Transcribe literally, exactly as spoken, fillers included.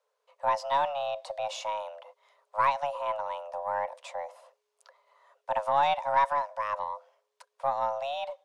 who has no need to be ashamed, rightly handling the word of truth. But avoid irreverent babble, for it will lead